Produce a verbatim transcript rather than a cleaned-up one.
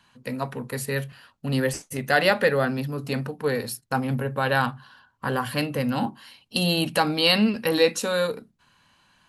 tenga por qué ser universitaria, pero al mismo tiempo pues también prepara a la gente, ¿no? Y también el hecho